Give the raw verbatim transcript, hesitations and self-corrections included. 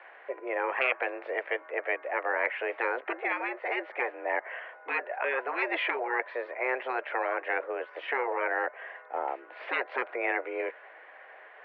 you know, happens if it if it ever actually does. But, you know, it's, it's getting there. But uh, the way the show works is Angela Taraja, who is the showrunner, um, sets up the interview.